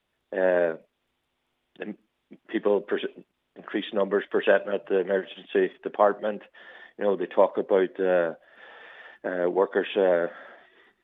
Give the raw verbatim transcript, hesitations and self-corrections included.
uh, people, increased numbers presenting at the emergency department. You know, they talk about uh, uh, workers uh,